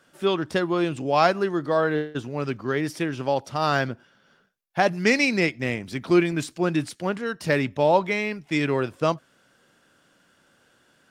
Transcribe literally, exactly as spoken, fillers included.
fielder Ted Williams, widely regarded as one of the greatest hitters of all time, had many nicknames, including the Splendid Splinter, Teddy Ballgame, Theodore the Thump.